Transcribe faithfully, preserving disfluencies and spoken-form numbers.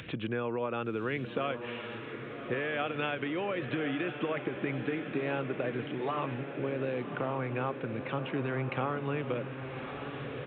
to Janelle right under the ring. So, yeah, I don't know, but you always do. You just like to think deep down that they just love where they're growing up and the country they're in currently. But